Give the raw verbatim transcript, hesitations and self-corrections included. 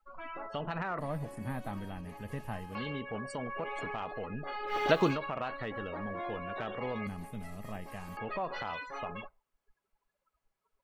สองพันห้าร้อยหกสิบห้าตามเวลาในประเทศไทยวันนี้มีผมทรงพจน์สุภาผลและคุณนพรัตน์ชัยเฉลิมมงคลนะครับร่วมนำเสนอรายการหัวข้อข่าวสำ